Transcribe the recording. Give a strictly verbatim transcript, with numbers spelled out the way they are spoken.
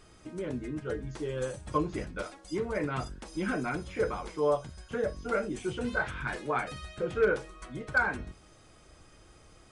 面临着一些风险的，因为呢，你很难确保说，虽虽然你是身在海外，可是一旦